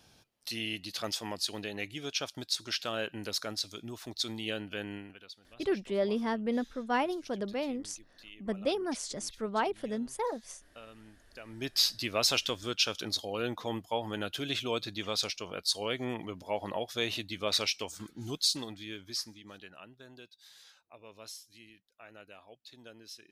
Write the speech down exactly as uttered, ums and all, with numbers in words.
die, die Transformation der Energiewirtschaft mitzugestalten. Das Ganze wird nur funktionieren, wenn wir das mit You don't really have been providing for the bands, but they must just provide for themselves. Ähm, damit die Wasserstoffwirtschaft ins Rollen kommt, brauchen wir natürlich Leute, die Wasserstoff erzeugen. Wir brauchen auch welche, die Wasserstoff nutzen und wir wissen, wie man den anwendet. Aber was die, einer der Haupthindernisse